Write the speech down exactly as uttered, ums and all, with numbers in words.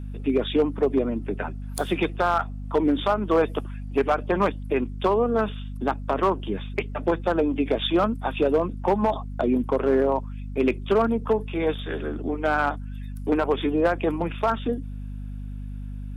investigación propiamente tal. Así que está comenzando esto de parte nuestra. En todas las, las parroquias está puesta la indicación hacia dónde, cómo hay un correo electrónico que es una, una posibilidad que es muy fácil.